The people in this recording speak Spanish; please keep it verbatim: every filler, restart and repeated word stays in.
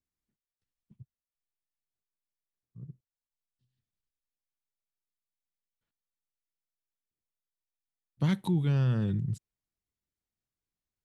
Bakugan.